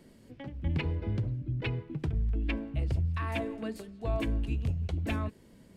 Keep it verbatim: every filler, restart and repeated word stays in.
As I was walking down